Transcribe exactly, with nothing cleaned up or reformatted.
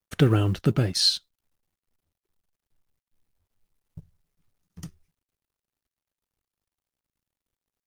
around the base.